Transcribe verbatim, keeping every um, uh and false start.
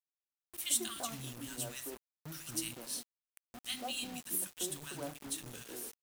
If you start your emails with greetings, then me and me the first to welcome you to Earth.